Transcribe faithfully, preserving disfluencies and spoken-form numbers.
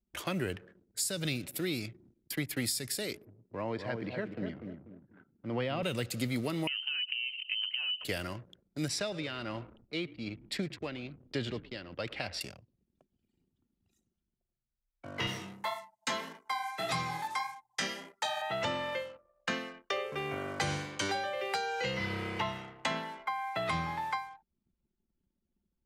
hundred, seven eight three, three three six eight. We're always We're happy always to hear happy from you. you. On the way out, I'd like to give you one more piano, and the Salviano A P two twenty digital piano by Casio.